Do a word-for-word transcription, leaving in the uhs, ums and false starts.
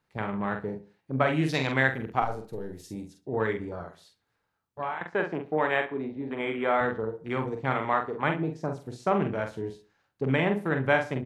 account of market, and by using American depository receipts or A D Rs. While accessing foreign equities using A D Rs or the over-the-counter market might make sense for some investors, demand for investing